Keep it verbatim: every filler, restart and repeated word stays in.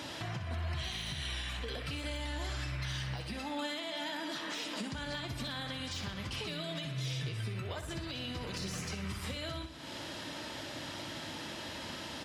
Looky there, you win. You're my lifeline and you're trying to kill me. If it wasn't me, it would just didn't feel